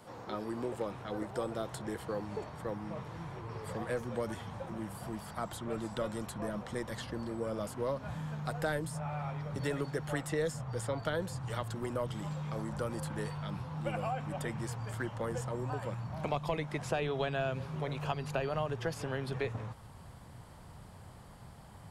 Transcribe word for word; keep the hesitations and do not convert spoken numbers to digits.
and we move on. And we've done that today from from from everybody. We've we've absolutely dug in today and played extremely well as well. At times, it didn't look the prettiest, but sometimes you have to win ugly, and we've done it today. And you know, we take these three points and we move on. And my colleague did say when um, when you come in today, when oh, the dressing room's a bit